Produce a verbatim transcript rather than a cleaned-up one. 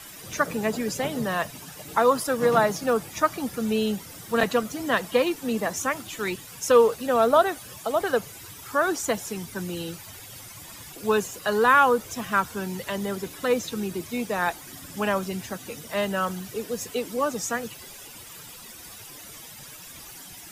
trucking, as you were saying that, I also realized, you know, trucking for me, when I jumped in that, gave me that sanctuary. So, you know, a lot of a lot of the processing for me was allowed to happen, and there was a place for me to do that when I was in trucking, and um, it was it was a sanctuary.